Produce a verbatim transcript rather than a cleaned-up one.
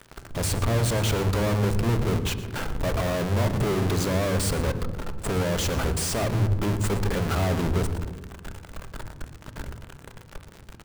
I suppose I shall dine with Luttridge, but I am not very desirous of it, for I shall have Sutton, Bedford, and Hardy with